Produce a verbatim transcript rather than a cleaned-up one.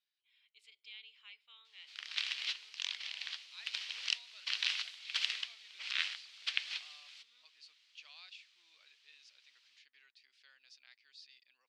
Is it Danny Haifong at Black Angeles? Uh, I don't recall, but I think it's probably good guess. Um, mm-hmm. Okay, so Josh, who is, I think, a contributor to Fairness and Accuracy in